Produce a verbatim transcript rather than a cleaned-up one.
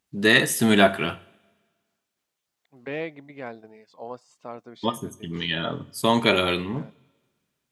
D. Simülakra. B gibi geldi neyse. Oasis tarzı bir şey. Oasis gibi mi geldi? Son kararın mı? Evet.